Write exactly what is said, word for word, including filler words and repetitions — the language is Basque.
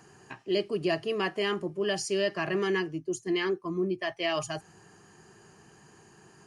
Leku jakin batean populazioek harremanak dituztenean komunitatea osatzen dute.